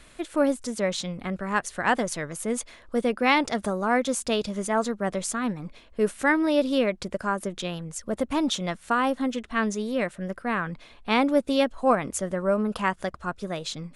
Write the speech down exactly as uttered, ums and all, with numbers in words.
for his desertion and perhaps for other services, with a grant of the large estate of his elder brother Simon, who firmly adhered to the cause of James, with a pension of five hundred pounds a year from the crown, and with the abhorrence of the Roman Catholic population.